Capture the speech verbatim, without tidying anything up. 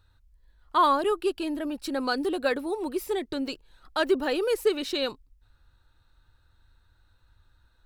ఆ ఆరోగ్య కేంద్రం ఇచ్చిన మందుల గడువు ముగిసినట్టుంది. అది భయమేసే విషయం.